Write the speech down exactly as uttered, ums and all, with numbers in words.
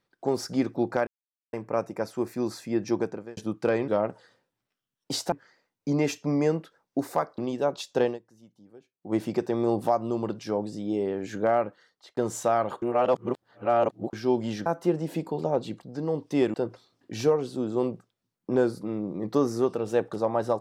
conseguir colocar em prática a sua filosofia de jogo através do treino. Está... E neste momento, o facto de unidades de treino aquisitivas, o Benfica tem um elevado número de jogos e é jogar, descansar, recuperar o jogo e jogar, a ter dificuldades de não ter. Portanto, Jorge Jesus, onde nas, em todas as outras épocas ao mais alto